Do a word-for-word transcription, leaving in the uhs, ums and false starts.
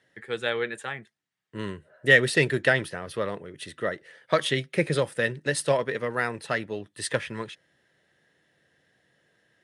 because they were entertained. Mm. Yeah, we're seeing good games now as well, aren't we? Which is great. Hutchie, kick us off then. Let's start a bit of a round table discussion amongst